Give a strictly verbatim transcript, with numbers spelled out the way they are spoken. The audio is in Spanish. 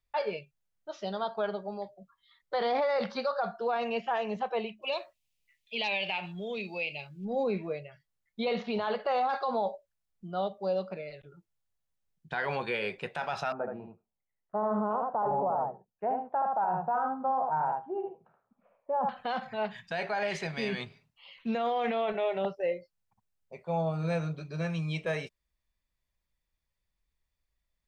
Hayek, no sé, no me acuerdo cómo, pero es el chico que actúa en esa, en esa película y la verdad, muy buena, muy buena. Y el final te deja como, no puedo creerlo. Está como que, ¿qué está pasando aquí? Ajá, tal cual. ¿Qué está pasando aquí? ¿Sabes cuál es ese Sí. meme? No, no, no, no sé. Es como de una, de una niñita